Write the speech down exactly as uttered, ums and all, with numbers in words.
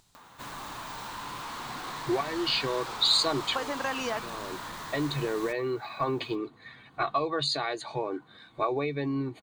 One short sumpter pues en realidad entered the ring honking an oversized horn while waving